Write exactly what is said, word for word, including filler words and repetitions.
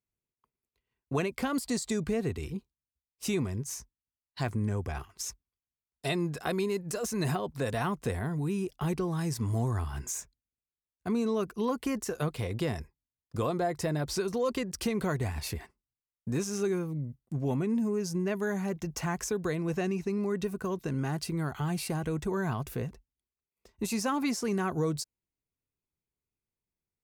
When it comes to stupidity, humans have no bounds. And I mean, it doesn't help that out there we idolize morons. I mean, look, look at, okay, again, going back ten episodes, look at Kim Kardashian. This is a woman who has never had to tax her brain with anything more difficult than matching her eyeshadow to her outfit. And she's obviously not road